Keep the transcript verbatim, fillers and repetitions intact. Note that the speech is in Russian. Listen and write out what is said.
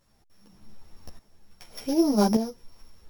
Фильм «Вода».